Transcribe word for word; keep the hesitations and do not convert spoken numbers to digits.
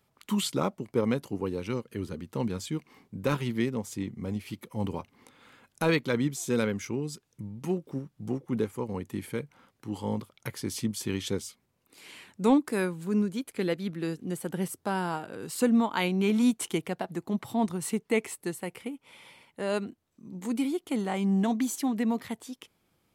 Tout cela pour permettre aux voyageurs et aux habitants, bien sûr, d'arriver dans ces magnifiques endroits. Avec la Bible, c'est la même chose. Beaucoup, beaucoup d'efforts ont été faits pour rendre accessibles ces richesses. Donc, vous nous dites que la Bible ne s'adresse pas seulement à une élite qui est capable de comprendre ces textes sacrés. Euh, vous diriez qu'elle a une ambition démocratique ?